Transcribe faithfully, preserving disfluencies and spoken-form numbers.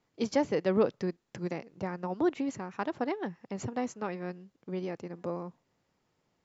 it's just that the road to to that their normal dreams are harder for them ah and sometimes not even really attainable